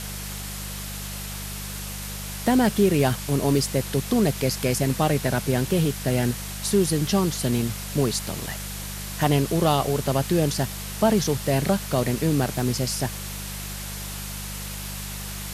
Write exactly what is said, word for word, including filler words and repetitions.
Tämä kirja on omistettu tunnekeskeisen pariterapian kehittäjän Susan Johnsonin muistolle. Hänen uraa uurtava työnsä parisuhteen rakkauden ymmärtämisessä